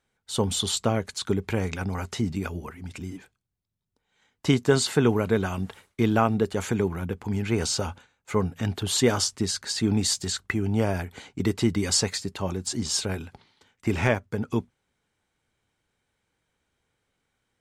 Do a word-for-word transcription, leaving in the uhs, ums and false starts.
som så starkt skulle prägla några tidiga år i mitt liv. Titelns förlorade land är landet jag förlorade på min resa från entusiastisk sionistisk pionjär i det tidiga sextiotalets Israel till häpen upp